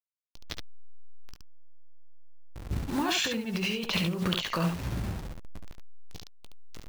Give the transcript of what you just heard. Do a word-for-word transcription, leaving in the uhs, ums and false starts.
Маша и медведь Любочка.